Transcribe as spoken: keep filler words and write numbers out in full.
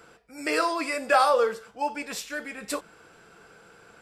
million dollars will be distributed to